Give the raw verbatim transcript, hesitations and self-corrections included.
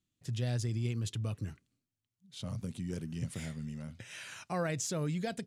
To Jazz eighty-eight, Mister Buckner. Sean, thank you yet again for having me, man. All right, so you got the